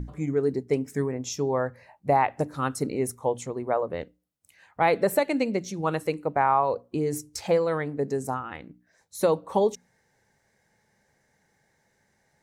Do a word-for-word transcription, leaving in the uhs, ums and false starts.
you really to think through and ensure that the content is culturally relevant, right? The second thing that you want to think about is tailoring the design. So culture